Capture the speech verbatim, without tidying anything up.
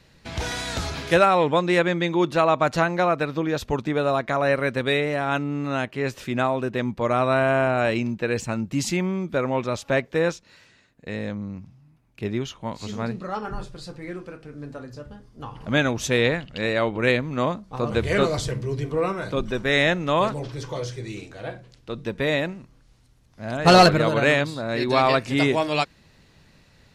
Què tal? Bon dia, benvinguts a la Patxanga, la tertúlia esportiva de la Cala R T V en aquest final de temporada interessantíssim per molts aspectes. Eh, què dius, José Mari? Sí, l'últim programa, no? És per saber-ho, per, per mentalitzar-me? No. A mi no ho sé, eh? Ja ho veurem, no? Ah, tot de, què? Tot, no de sempre l'últim programa? Tot depèn, no? Hi ha moltes coses que dir encara. Tot depèn. Eh? Vale, ja, vale, ja ho veurem. Eh, igual aquí...